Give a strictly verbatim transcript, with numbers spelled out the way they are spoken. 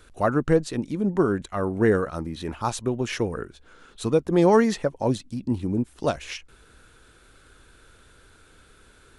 Quadrupeds and even birds are rare on these inhospitable shores, so that the Maoris have always eaten human flesh.